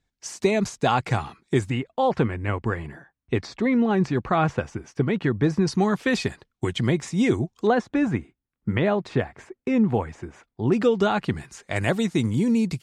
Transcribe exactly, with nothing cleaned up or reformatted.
Stamps dot com is the ultimate no-brainer. It streamlines your processes to make your business more efficient, which makes you less busy. Mail checks, invoices, legal documents, and everything you need to